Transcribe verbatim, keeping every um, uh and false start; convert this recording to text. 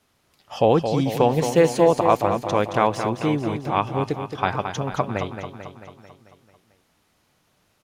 可以放一些梳打粉在較少機會打開的鞋盒中給你